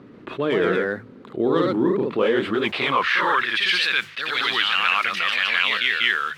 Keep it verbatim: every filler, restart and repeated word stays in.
player or a group of players really came up short. It's just that there was not enough talent here